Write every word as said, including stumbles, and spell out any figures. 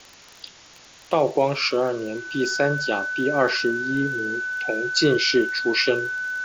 道光十二年第三甲第二十一名同进士出身。